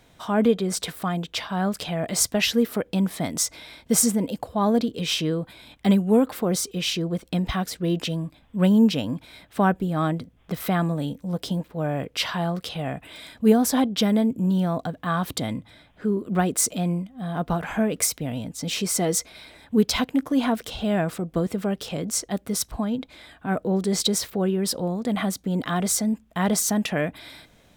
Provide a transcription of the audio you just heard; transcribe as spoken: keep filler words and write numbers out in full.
hard it is to find childcare, especially for infants. This is an equality issue and a workforce issue with impacts ranging, ranging far beyond the family looking for childcare. We also had Jenna Neal of Afton, who writes in uh, about her experience. And she says, we technically have care for both of our kids at this point. Our oldest is four years old and has been at a, cent- at a center